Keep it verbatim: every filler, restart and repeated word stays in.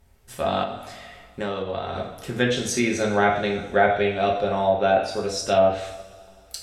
uh, you know, uh, convention season wrapping wrapping up and all that sort of stuff.